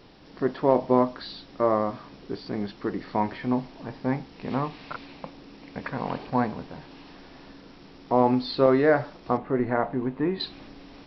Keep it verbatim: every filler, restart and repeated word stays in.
for twelve bucks, uh, this thing is pretty functional, I think, you know? I kind of like playing with that. Um, so yeah, I'm pretty happy with these.